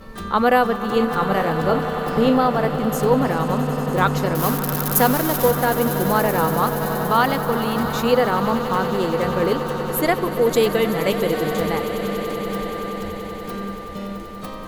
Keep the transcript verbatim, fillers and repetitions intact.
அமராவதியின் அமரரங்கம், பீமாவரத்தின் சோமராமம், திராட்சரமம், சமர்லகோட்டாவின் குமாரராமா, பாலகொல்லியின் க்ஷீரராமம் ஆகிய இடங்களில் சிறப்பு பூஜைகள் நடைபெறுகின்றன.